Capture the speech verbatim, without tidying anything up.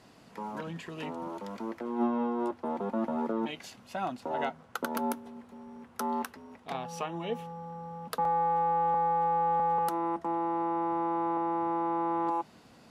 really and truly makes sounds. I got uh, sine wave,